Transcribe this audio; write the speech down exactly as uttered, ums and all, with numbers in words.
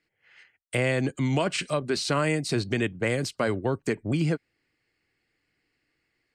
And much of the science has been advanced by work that we have